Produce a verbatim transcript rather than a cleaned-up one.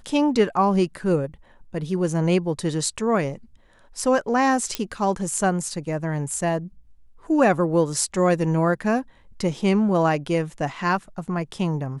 king did all he could, but he was unable to destroy it. So at last he called his sons together and said, "Whoever will destroy the Norka, to him will I give the half of my kingdom."